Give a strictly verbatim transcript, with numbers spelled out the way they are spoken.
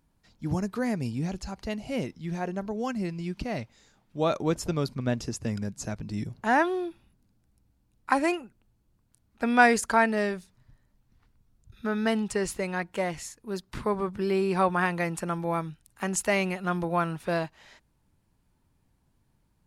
You won a Grammy. You had a top ten hit. You had a number one hit in the U K. What What's the most momentous thing that's happened to you? Um, I think the most kind of momentous thing, I guess, was probably Hold My Hand going to number one and staying at number one for